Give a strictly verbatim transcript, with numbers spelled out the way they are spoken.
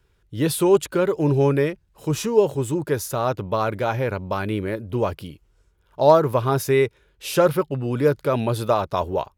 یہ سوچ کر انہوں نے خشوع و خضوع کے ساتھ بارگاہ ربانی میں دعا کی اور وہاں سے شرفِ قبولیت کا مژدہ عطا ہوا۔